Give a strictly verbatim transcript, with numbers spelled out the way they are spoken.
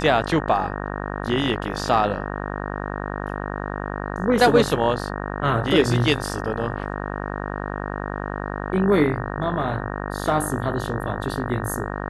下就把爷爷给杀了。为什么但为什么啊爷爷是淹死的呢？因为妈妈杀死他的手法就是淹死。